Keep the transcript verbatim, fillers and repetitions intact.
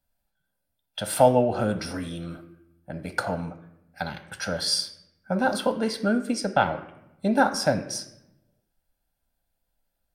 to follow her dream and become an actress. And that's what this movie's about, in that sense.